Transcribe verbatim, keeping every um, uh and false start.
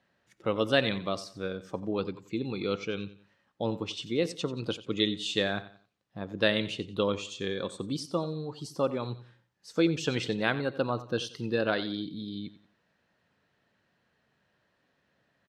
wprowadzeniem Was w fabułę tego filmu i o czym on właściwie jest, chciałbym też podzielić się, wydaje mi się, dość osobistą historią, swoimi przemyśleniami na temat też Tindera i, i